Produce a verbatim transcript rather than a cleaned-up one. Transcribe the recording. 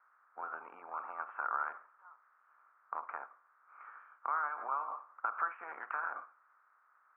with an E one handset, right? Okay. All right, well, I appreciate your time.